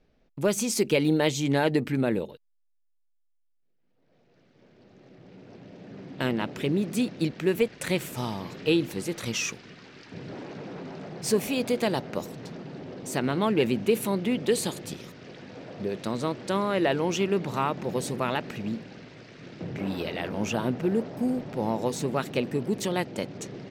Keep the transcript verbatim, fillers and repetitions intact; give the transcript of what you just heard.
Voici ce qu'elle imagina de plus malheureux. Un après-midi, il pleuvait très fort et il faisait très chaud. Sophie était à la porte. Sa maman lui avait défendu de sortir. De temps en temps, elle allongeait le bras pour recevoir la pluie. Puis elle allongea un peu le cou pour en recevoir quelques gouttes sur la tête.